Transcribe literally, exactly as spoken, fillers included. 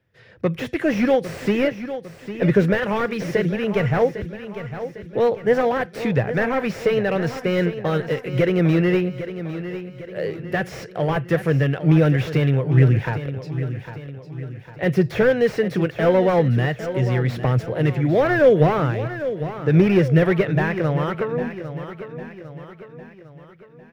But just because you don't see it, and because Matt Harvey said he didn't get help, well, there's a lot to that. Matt Harvey's saying that on the stand on uh, getting immunity, uh, that's a lot different than me understanding what really happened. And to turn this into an L O L Mets is irresponsible. And if you want to know why the media is never getting back in the locker room,